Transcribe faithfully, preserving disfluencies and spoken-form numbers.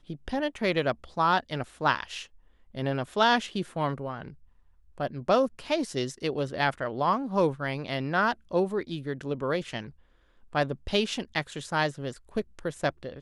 He penetrated a plot in a flash, and in a flash he formed one. But in both cases it was after long hovering and not over-eager deliberation, by the patient exercise of his quick perceptive.